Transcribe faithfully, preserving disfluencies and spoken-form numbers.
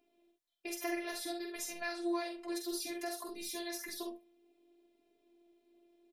Esta relación de mecenazgo ha impuesto ciertas condiciones que son